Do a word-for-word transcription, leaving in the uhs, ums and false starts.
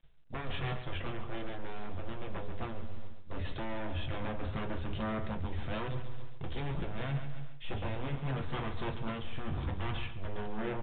בואו שץ ושלום לכם הבנים ובנותינו בהיסטוריה של עולם בשר וזכירת בישראל. הגיעו חבר'ה שבאמת מנסה לעשות משהו חדש ונאור